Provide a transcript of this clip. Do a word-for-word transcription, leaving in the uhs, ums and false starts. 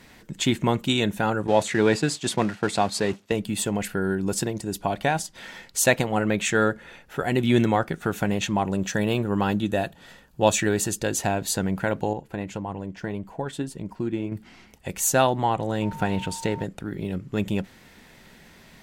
The Chief Monkey and founder of Wall Street Oasis. Just wanted to first off say thank you so much for listening to this podcast. Second, want to make sure for any of you in the market for financial modeling training, remind you that Wall Street Oasis does have some incredible financial modeling training courses, including Excel modeling, financial statement through, you know, linking up